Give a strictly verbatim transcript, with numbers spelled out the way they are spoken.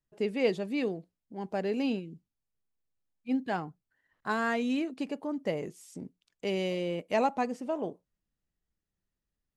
T V, já viu? Um aparelhinho? Então, aí o que que acontece? É, ela paga esse valor.